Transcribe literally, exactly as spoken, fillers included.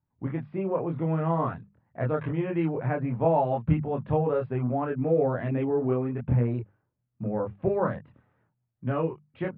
we could see what was going on. As our community has evolved, people have told us they wanted more and they were willing to pay more for it. No, Chip